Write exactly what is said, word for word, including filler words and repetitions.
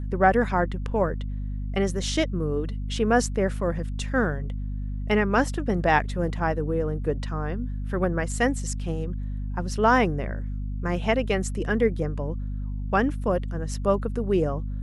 the rudder hard to port, and as the ship moved, she must therefore have turned, and I must have been back to untie the wheel in good time, for when my senses came, I was lying there, my head against the under gimbal, one foot on a spoke of the wheel,